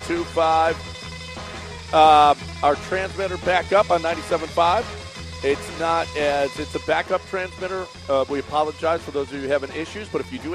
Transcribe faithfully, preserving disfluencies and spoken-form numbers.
two five. Uh, our transmitter back up on ninety-seven point five. It's not as, it's a backup transmitter. Uh, we apologize for those of you who having issues, but if you do